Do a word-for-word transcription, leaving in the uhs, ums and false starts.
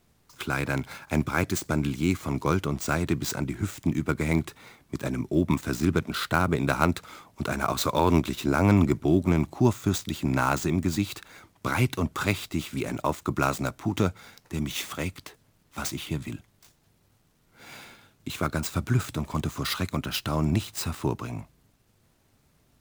Kleidern, ein breites Bandelier von Gold und Seide bis an die Hüften übergehängt, mit einem oben versilberten Stabe in der Hand und einer außerordentlich langen, gebogenen, kurfürstlichen Nase im Gesicht, breit und prächtig wie ein aufgeblasener Puter, der mich fragt, was ich hier will. Ich war ganz verblüfft und konnte vor Schreck und Erstaunen nichts hervorbringen.